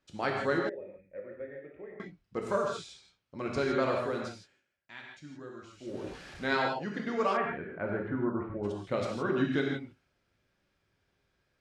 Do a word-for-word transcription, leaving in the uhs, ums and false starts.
my cradle, and everything in between. But first, I'm going to tell you about our friends at Two Rivers Ford. Now, you can do what I did as a Two Rivers Ford customer, and you can